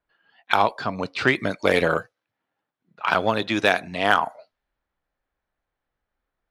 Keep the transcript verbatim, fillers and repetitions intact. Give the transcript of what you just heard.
outcome with treatment later. I want to do that now.